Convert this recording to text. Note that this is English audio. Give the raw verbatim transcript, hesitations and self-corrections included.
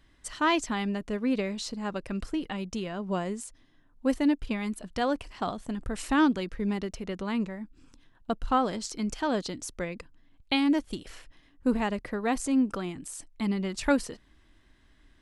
It's high time that the reader should have a complete idea was, with an appearance of delicate health and a profoundly premeditated languor, a polished, intelligent sprig, and a thief, who had a caressing glance and an atrocious